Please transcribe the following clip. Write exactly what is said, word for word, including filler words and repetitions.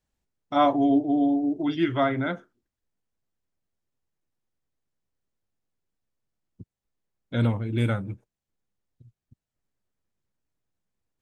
Ah, o, o, o Levi, né? É, não, ele é irado.